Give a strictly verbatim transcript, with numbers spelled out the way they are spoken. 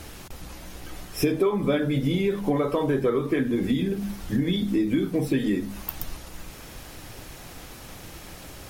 Cet homme vint lui dire qu'on l'attendait à l'hôtel de ville, lui et deux conseillers.